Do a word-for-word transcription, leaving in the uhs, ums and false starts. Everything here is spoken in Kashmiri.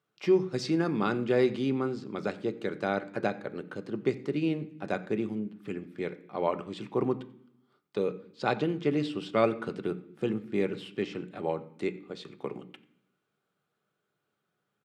چھُ حسیٖنا مان جایے گی منٛز مزاحیہ کِردار ادا کرنہٕ خٲطرٕ بہتریٖن اداکٲری ہُنٛد فِلم فیئر ایوارڈ حٲصِل کوٚرمُت تہٕ ساجن چلے سسرال خٲطرٕ فِلم فیئر سپیشل ایوارڈ تہِ حٲصِل کوٚرمُت۔